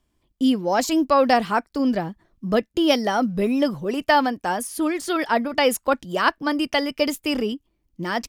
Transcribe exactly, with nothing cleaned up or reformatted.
ಈ washing powder ಹಾಕ್ತೂಂದ್ರ ಬಟ್ಟಿಯೆಲ್ಲಾ ಬೆಳ್ಳಗ್ ಹೊಳಿತಾವಂತ ಸುಳ್ಳ್ ಸುಳ್ಳ್ ಅಡ್ವರ್ಟೈಸ್ ಕೊಟ್ ಯಾಕ್ ಮಂದಿ ತಲಿ ಕೆಡಸ್ತೀರ್ರಿ, ನಾಚಿಕೆಗೆಟ್ಟ.